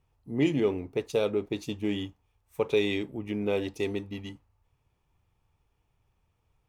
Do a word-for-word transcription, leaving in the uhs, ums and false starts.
million peccaɗo pecce joyi fotay ujunnaji temedde ɗiɗi